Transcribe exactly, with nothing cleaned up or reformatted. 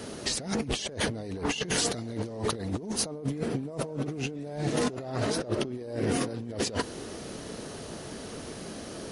Takich trzech najlepszych z danego okręgu stanowi nową drużynę, która startuje w eliminacjach